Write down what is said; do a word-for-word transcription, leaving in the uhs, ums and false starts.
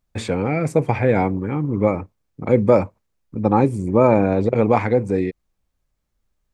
ماشي، آه، صفحة ايه يا عم يا عم بقى؟ عيب بقى. ده انا عايز بقى اشغل بقى حاجات زي